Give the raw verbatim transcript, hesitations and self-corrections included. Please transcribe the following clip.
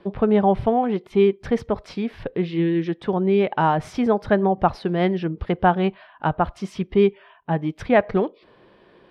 Mon premier enfant, j'étais très sportif. Je, je tournais à six entraînements par semaine. Je me préparais à participer à des triathlons.